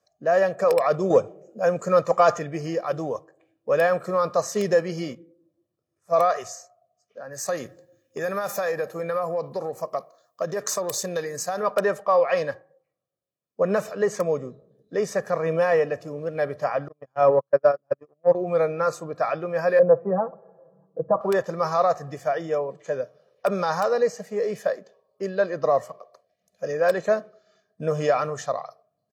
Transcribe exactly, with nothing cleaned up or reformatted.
لا ينكأ عدوا، لا يمكن أن تقاتل به عدوك، ولا يمكن أن تصيد به فرائس يعني صيد. إذا ما فائدته؟ إنما هو الضر فقط، قد يكسر سن الإنسان وقد يفقع عينه، والنفع ليس موجود. ليس كالرماية التي أمرنا بتعلمها، وكذا هذه أمور أمر الناس بتعلمها لأن فيها تقوية المهارات الدفاعية وكذا. أما هذا ليس فيه أي فائدة إلا الإضرار فقط، فلذلك نهي عنه شرعا.